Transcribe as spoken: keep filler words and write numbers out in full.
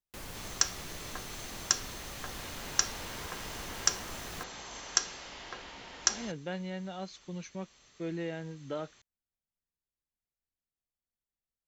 Aynen, ben yani az konuşmak böyle yani daha